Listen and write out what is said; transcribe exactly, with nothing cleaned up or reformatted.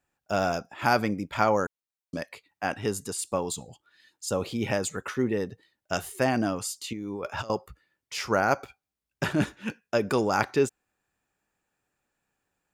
uh, having the power at his disposal. So he has recruited uh, Thanos to help trap a Galactus